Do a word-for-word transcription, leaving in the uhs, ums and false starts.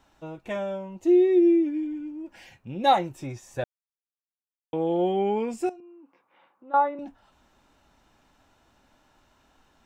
Welcome to ninety-seven thousand nine